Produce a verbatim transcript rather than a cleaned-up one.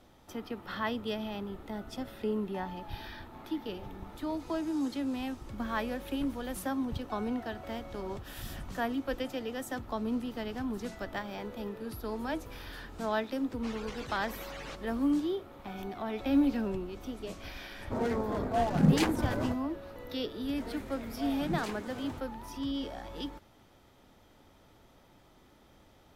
अच्छा अच्छा भाई दिया है, अनीता अच्छा फ्रेंड दिया है। ठीक है, जो कोई भी मुझे मैं भाई और फ्रेंड बोला सब मुझे कमेंट करता है, तो कल ही पता चलेगा, सब कमेंट भी करेगा, मुझे पता है। And thank you so much, मैं ऑल टाइम तुम लोगों के पास रहूँगी एंड ऑल टाइम ही रहूँगी। ठीक है, तो देख चाहती हूँ कि ये जो पबजी है ना, मतलब ये पबजी एक